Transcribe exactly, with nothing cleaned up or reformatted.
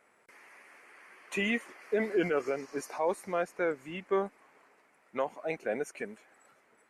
Tief im Inneren ist Hausmeister Wiebe noch ein kleines Kind.